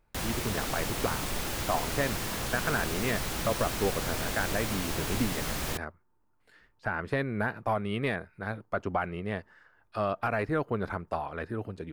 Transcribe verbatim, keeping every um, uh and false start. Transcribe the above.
ที่ที่คุณอยากไปหรือเปล่าสองเช่นณขณะนี้เนี่ยเราปรับตัวกับสถานการณ์ได้ดีหรือไม่ดียังไงนะครับสามเช่นณตอนนี้เนี่ยณปัจจุบันนี้เนี่ยเอ่ออะไรที่เราควรจะทำต่ออะไรที่เราควรจะหยุด